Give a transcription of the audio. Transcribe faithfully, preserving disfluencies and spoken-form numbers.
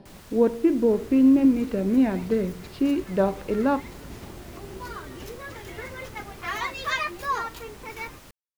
Wot ki bor piny me mita mia adek ci dok ilok